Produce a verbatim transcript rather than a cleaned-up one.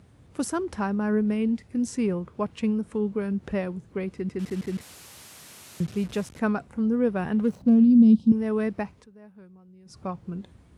For some time I remained concealed, watching the full-grown pair with great intent. They'd just come up from the river and were slowly making their way back to their home on the escarpment.